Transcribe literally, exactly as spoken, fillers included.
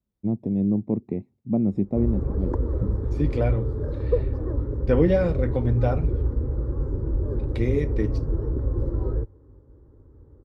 no teniendo un porqué. Bueno, sí está bien hecho, güey. Sí, claro. Te voy a recomendar que te